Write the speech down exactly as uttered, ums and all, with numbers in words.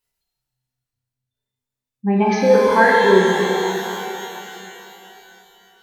My next favorite part is